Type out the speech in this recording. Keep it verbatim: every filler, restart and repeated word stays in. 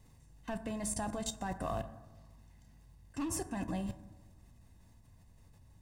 have been established by God. Consequently,